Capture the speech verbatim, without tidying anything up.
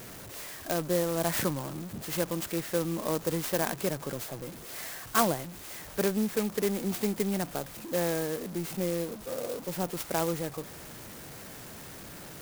byl Rashomon, což je japonský film od režiséra Akira Kurosavy. Ale první film, který mi instinktivně napadl, když mi poslal tu zprávu, že jako